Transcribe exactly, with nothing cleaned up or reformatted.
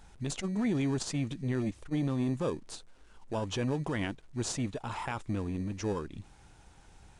Mister Greeley received nearly three million votes, while General Grant received a half-million majority.